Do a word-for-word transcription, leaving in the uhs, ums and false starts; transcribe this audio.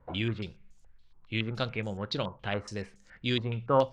友人。友人関係ももちろん大切です。友人と